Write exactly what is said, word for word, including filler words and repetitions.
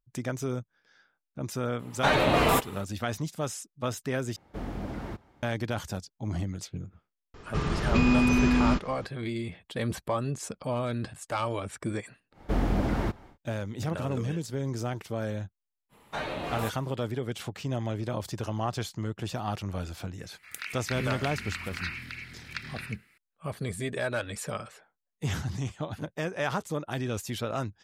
die ganze, ganze Sache. Also ich weiß nicht, was, was der sich äh, gedacht hat, um Himmels Willen. Also ich habe noch so viele Tatorte wie James Bond und Star Wars gesehen. Ähm, ich habe gerade um Himmels Willen gesagt, weil Alejandro Davidovich Fokina mal wieder auf die dramatischst mögliche Art und Weise verliert. Das werden ja. wir gleich besprechen. Hoffen, hoffentlich sieht er da nicht so aus. Ja, nee, er, er hat so ein Adidas-T-Shirt an.